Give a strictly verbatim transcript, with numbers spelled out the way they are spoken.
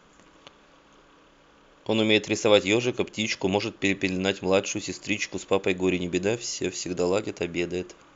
Он умеет рисовать ежика, птичку, может перепеленать младшую сестричку, с папой горе не беда, все всегда ладит, обедает.